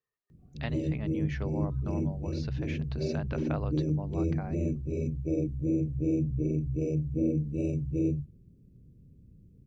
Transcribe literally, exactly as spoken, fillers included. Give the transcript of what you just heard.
Anything unusual or abnormal was sufficient to send a fellow to Molokai.